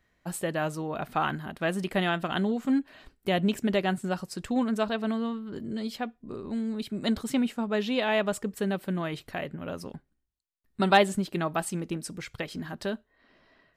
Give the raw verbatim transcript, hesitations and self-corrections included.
was der da so erfahren hat. Weißt du, die kann ja einfach anrufen, der hat nichts mit der ganzen Sache zu tun und sagt einfach nur so, ich hab, ich interessiere mich für Fabergé-Eier, was gibt's denn da für Neuigkeiten oder so. Man weiß es nicht genau, was sie mit dem zu besprechen hatte.